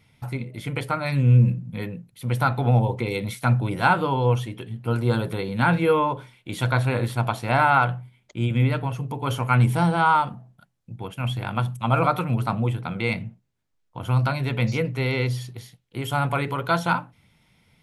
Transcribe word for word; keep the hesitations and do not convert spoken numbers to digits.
Sí, siempre están en, en- siempre están como que necesitan cuidados y, to- y todo el día el veterinario y sacarse a pasear y mi vida como es un poco desorganizada, pues no sé, además, además los gatos me gustan mucho también, como son tan independientes, es- ellos andan por ahí por casa